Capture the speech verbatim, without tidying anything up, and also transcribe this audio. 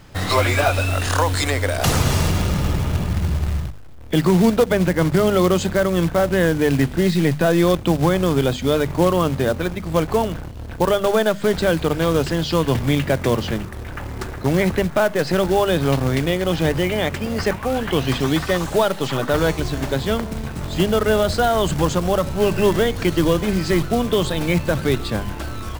Actualidad rojinegra. El conjunto pentacampeón logró sacar un empate del difícil estadio Otto Bueno de la ciudad de Coro ante Atlético Falcón por la novena fecha del torneo de ascenso dos mil catorce. Con este empate a cero goles, los rojinegros ya llegan a quince puntos y se ubican cuartos en la tabla de clasificación, siendo rebasados por Zamora Fútbol Club B, que llegó a dieciséis puntos en esta fecha.